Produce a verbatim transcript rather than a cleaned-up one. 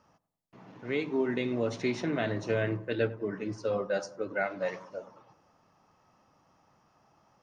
Ray Goulding was station manager and Philip Goulding served as program director.